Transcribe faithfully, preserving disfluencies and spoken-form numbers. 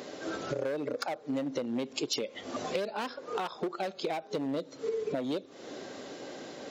rel rap nenten mit kiche er ach ach huk al ki apten net na yep